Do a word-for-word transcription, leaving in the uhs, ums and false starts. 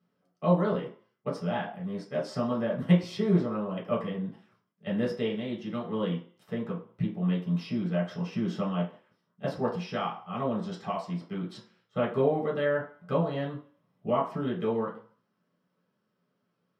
Oh, really? What's that? And he's that's someone that makes shoes, and I'm like, okay. And in this day and age, you don't really think of people making shoes, actual shoes. So I'm like, that's worth a shot. I don't want to just toss these boots. So I go over there, go in, walk through the door.